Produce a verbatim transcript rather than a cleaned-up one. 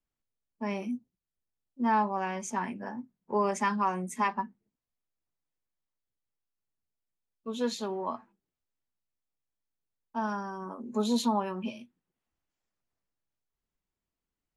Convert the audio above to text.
可以，那我来想一个，我想好了，你猜吧。不是食物，嗯、不是生活用品，